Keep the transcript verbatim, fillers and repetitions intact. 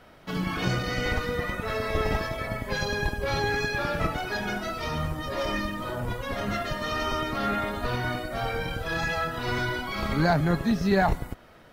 Las noticias